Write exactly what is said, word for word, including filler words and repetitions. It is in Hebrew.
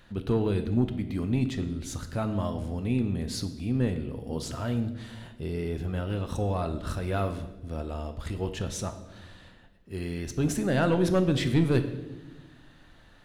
בתור דמות בדיונית של שחקן מערבונים סוג ג' או זין, ומערער אחורה על חייו ועל הבחירות שעשה. ספרינגסטין היה לא מזמן בן שבעים ו...